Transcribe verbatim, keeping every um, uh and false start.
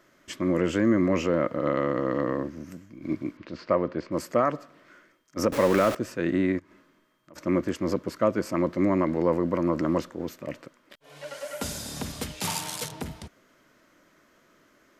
В режимі може е, ставитись на старт, заправлятися і автоматично запускатись. Саме тому вона була вибрана для морського старту.